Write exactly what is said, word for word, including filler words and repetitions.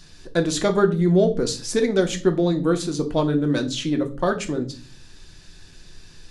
and discovered Eumolpus sitting there scribbling verses upon an immense sheet of parchment.